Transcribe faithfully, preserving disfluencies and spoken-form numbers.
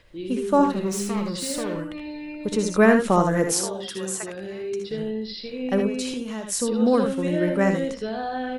He fought at his father's sword, which his grandfather had sold to a second, and which he had so mournfully regretted.